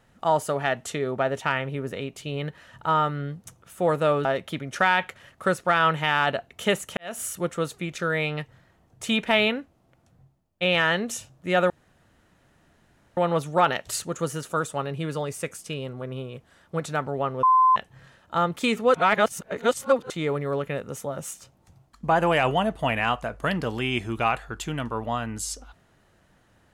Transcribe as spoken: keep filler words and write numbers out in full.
also had two by the time he was eighteen. Um, for those uh, keeping track, Chris Brown had Kiss Kiss, which was featuring T-Pain, and the other one was Run It, which was his first one, and he was only sixteen when he went to number one with it. Um, Keith, what I got to you when you were looking at this list? By the way, I want to point out that Brenda Lee, who got her two number ones